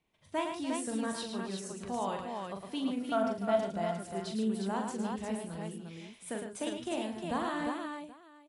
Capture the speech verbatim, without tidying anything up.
Thank you so much for your support of Female Funded Metal Bands, which means a lot to me personally. So take care. Bye.